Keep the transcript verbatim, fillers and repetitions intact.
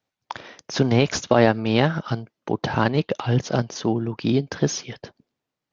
Zunächst war er mehr an Botanik als an Zoologie interessiert.